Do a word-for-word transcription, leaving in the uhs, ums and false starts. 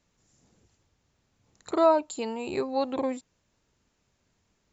кракен и его друзья